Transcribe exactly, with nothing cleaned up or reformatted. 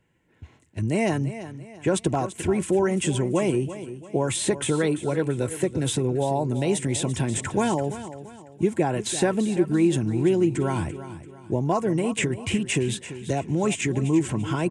And then, just about three, four inches away, or six or eight, whatever the thickness of the wall, and the masonry, sometimes twelve, you've got it seventy degrees and really dry. Well, Mother Nature teaches that moisture to move from high